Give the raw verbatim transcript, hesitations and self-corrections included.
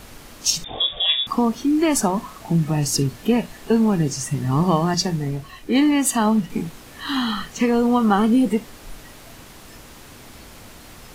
더 힘내서 공부할 수 있게 응원해주세요 하셨네요. 일일사오 님 제가 응원 많이 해드